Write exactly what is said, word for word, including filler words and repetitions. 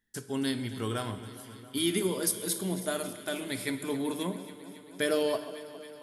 se pone mi programa. Y digo, es, es como tal, tal un ejemplo burdo, pero